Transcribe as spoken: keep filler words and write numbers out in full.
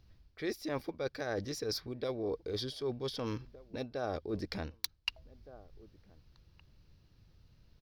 Christianfo bɛkaa Jesus wu da wɔ asusow bosom ne da a odzi kan.